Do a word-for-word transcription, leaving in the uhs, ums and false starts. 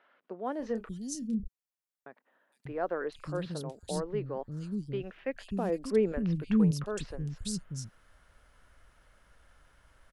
The one is in the other is personal or legal, being fixed by agreements between persons.